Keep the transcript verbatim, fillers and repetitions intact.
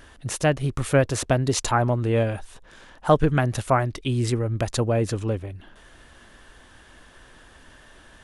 Instead, he preferred to spend his time on the earth, helping men to find easier and better ways of living.